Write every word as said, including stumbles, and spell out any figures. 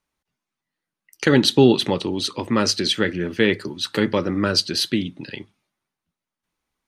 Current sports models of Mazda's regular vehicles go by the Mazda Speed name.